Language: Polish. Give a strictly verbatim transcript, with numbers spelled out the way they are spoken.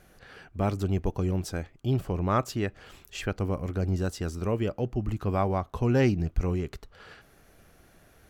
Bardzo niepokojące informacje. Światowa Organizacja Zdrowia opublikowała kolejny projekt